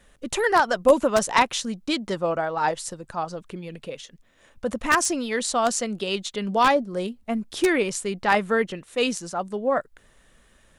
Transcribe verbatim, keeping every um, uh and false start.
It turned out that both of us actually did devote our lives to the cause of communication, but the passing years saw us engaged in widely and curiously divergent phases of the work.